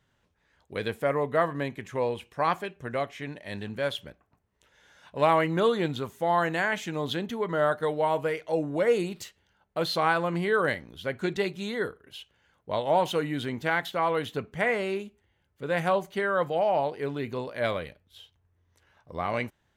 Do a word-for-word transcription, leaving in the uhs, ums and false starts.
where the federal government controls profit, production, and investment, allowing millions of foreign nationals into America while they await asylum hearings that could take years, while also using tax dollars to pay for the health care of all illegal aliens, allowing